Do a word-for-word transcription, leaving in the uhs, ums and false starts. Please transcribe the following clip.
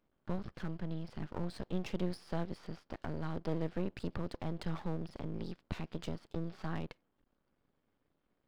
Both companies have also introduced services that allow delivery people to enter homes and leave packages inside.